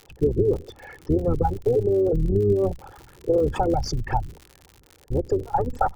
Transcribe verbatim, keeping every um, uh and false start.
gehört, den er dann ohne nur äh, Fahrlassen kann. Wird ihm einfach